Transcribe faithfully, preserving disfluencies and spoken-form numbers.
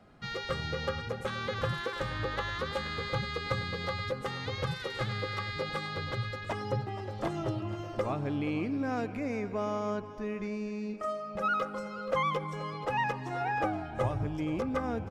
वाहली लागे वातड़ी, वाहली लागे